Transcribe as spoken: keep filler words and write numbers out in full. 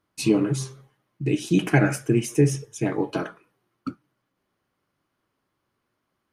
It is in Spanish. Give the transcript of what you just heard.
Las ediciones de "Jícaras tristes" se agotaron.